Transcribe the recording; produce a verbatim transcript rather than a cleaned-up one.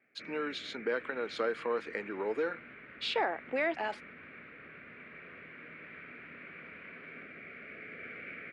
Listeners some background on Cyforth and your role there? Sure. We're a